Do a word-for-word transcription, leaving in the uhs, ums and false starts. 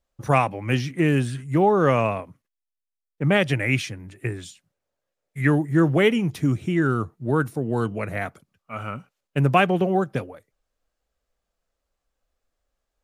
problem is is your uh, imagination is you're you're waiting to hear word for word what happened. Uh-huh. And the Bible don't work that way.